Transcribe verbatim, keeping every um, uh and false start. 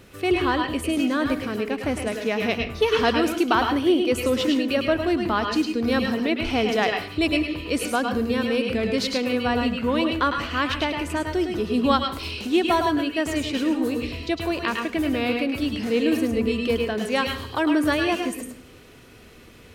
फिलहाल इसे ना दिखाने का फैसला किया है। ये हर रोज की बात नहीं कि सोशल मीडिया पर कोई बातचीत दुनिया भर में फैल जाए, लेकिन इस वक्त दुनिया में गर्दिश करने वाली ग्रोइंग अप हैशटैग के साथ तो यही हुआ। ये बात अमेरिका से शुरू हुई जब कोई अफ्रीकन अमेरिकन की घरेलू जिंदगी के तंजिया और मज़ाहिया